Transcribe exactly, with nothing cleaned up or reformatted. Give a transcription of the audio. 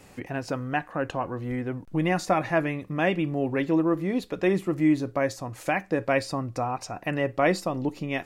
and it's a macro type review. We now start having maybe more regular reviews, but these reviews are based on fact, they're based on data, and they're based on looking at